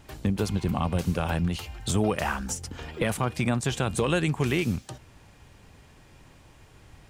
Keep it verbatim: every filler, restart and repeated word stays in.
nimmt das mit dem Arbeiten daheim nicht so ernst. Er fragt die ganze Stadt, soll er den Kollegen